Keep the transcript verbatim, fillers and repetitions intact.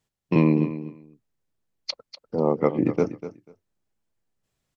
Mm, ho capito.